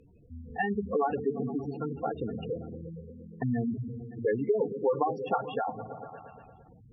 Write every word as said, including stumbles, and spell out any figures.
and a lot of bits and pieces from the Flageolet kit. And then there you go, Warbot's Chop Shop.